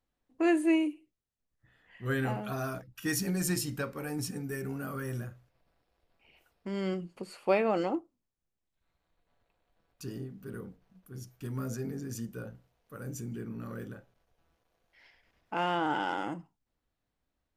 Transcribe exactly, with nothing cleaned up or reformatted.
Pues sí. Bueno, Ah, ah, ¿qué se necesita para encender una vela? mm, pues fuego, ¿no? Sí, pero pues, ¿qué más se necesita para encender una vela? Ah.